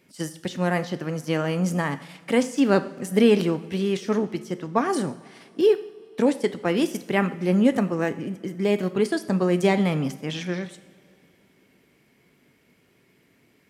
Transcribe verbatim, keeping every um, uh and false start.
Почему я раньше этого не сделала, я не знаю. Красиво с дрелью пришурупить эту базу и трость эту повесить. Прям для нее там было, для этого пылесоса там было идеальное место. Я же уже все.